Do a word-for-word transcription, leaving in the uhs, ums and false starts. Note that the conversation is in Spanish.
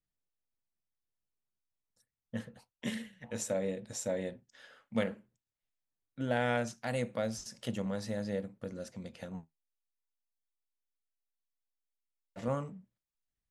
Está bien, está bien. Bueno, las arepas que yo más sé hacer, pues las que me quedan marrón,